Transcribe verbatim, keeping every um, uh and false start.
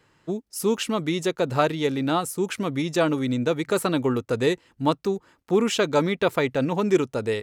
ಅವು ಸೂಕ್ಷ್ಮಬೀಜಕಧಾರಿಯಲ್ಲಿನ ಸೂಕ್ಷ್ಮಬೀಜಾಣುವಿನಿಂದ ವಿಕಸನಗೊಳ್ಳುತ್ತದೆ ಮತ್ತು ಪುರುಷ ಗಮೀಟಫೈಟ್ ಅನ್ನು ಹೊಂದಿರುತ್ತದೆ.